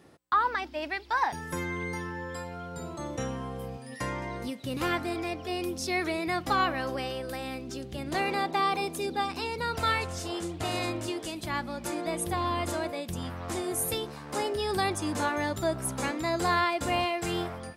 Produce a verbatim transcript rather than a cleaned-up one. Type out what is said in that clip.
all my favorite books. You can have an adventure in a faraway land. You can learn about a tuba in a marching band. You can travel to the stars or the deep blue sea when you learn to borrow books from the library.